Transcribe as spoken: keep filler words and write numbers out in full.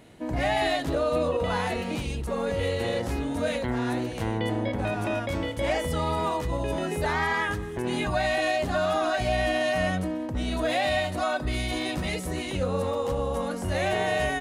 Endo aliko Yesu ekainuka. Yesu gusa niwe noye, niwe ngo mimi siyose.